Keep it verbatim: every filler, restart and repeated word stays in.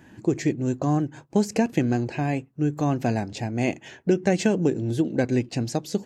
Của chuyện nuôi con, podcast về mang thai, nuôi con và làm cha mẹ, được tài trợ bởi ứng dụng đặt lịch chăm sóc sức